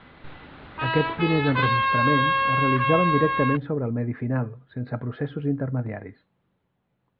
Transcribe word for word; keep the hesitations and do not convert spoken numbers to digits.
Aquests primers enregistraments es realitzaven directament sobre el medi final, sense processos intermediaris.